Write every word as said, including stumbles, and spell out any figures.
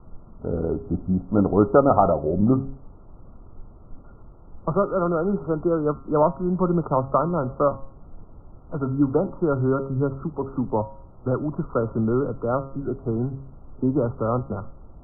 øh, til sidst, men rygterne har der rumlet. Og så er der noget andet interessant der, jeg, jeg var også lige inde på det med Claus Steinlein før. Altså, vi er jo vant til at høre de her superklubber være utilfredse med, at deres bid af kagen ikke er større end den er.